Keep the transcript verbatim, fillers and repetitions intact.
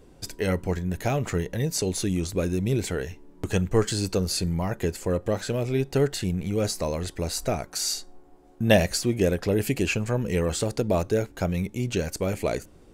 airport in the country, and it's also used by the military. You can purchase it on the SIM market for approximately thirteen U S dollars plus tax. Next, we get a clarification from Aerosoft about the upcoming E-Jets by Flight